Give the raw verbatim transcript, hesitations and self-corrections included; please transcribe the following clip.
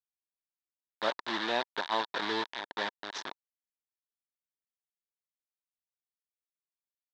but he left the house alone and went missing.